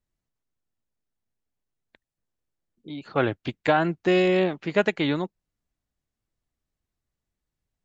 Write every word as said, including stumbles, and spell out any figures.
Híjole, picante. Fíjate que yo no